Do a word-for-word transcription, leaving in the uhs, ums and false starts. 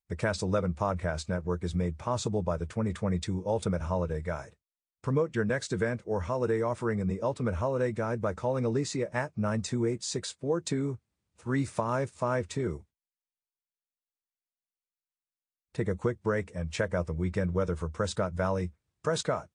The Cast eleven Podcast Network is made possible by the twenty twenty-two Ultimate Holiday Guide. Promote your next event or holiday offering in the Ultimate Holiday Guide by calling Alicia at nine two eight, six four two, three five five two. Take a quick break and check out the weekend weather for Prescott Valley, Prescott.